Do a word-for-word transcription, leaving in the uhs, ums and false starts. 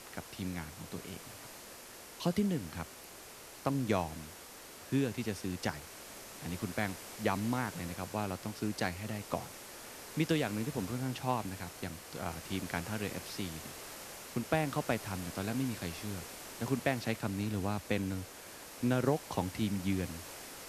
กับทีมงานของตัวเองข้อที่หนึ่งครับต้องยอมเพื่อที่จะซื้อใจอันนี้คุณแป้งย้ำมากเลยนะครับว่าเราต้องซื้อใจให้ได้ก่อนมีตัวอย่างหนึ่งที่ผมค่อนข้างชอบนะครับอย่างทีมการท่าเรือ เอฟ ซี คุณแป้งเข้าไปทำเนี่ยตอนแรกไม่มีใครเชื่อแล้วคุณแป้งใช้คำนี้เลยว่าเป็นนรกของทีมเยือน